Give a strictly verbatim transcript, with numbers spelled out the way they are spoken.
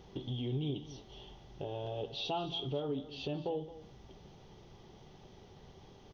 you need. Uh, sounds very simple,